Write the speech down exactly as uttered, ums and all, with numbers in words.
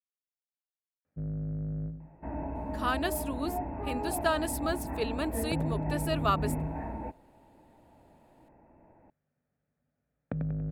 خانس روٗز ہندوستانس منٛز فلمن سۭتۍ مختصر وابستہٕ۔